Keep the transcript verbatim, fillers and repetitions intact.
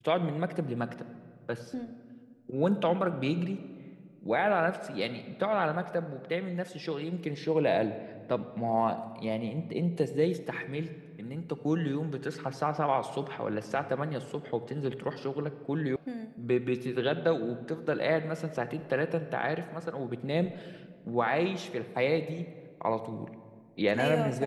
بتقعد من مكتب لمكتب بس. مم. وانت عمرك بيجري وقاعد على نفس، يعني بتقعد على مكتب وبتعمل نفس الشغل، يمكن الشغل اقل. طب ما هو يعني انت انت ازاي استحملت ان انت كل يوم بتصحى الساعة سبعة الصبح ولا الساعة تمانية الصبح وبتنزل تروح شغلك كل يوم، مم. ب- بتتغدى وبتفضل قاعد مثلا ساعتين ثلاثة انت عارف مثلا وبتنام، وعايش في الحياة دي على طول؟ يعني انا ايوه بالنسبة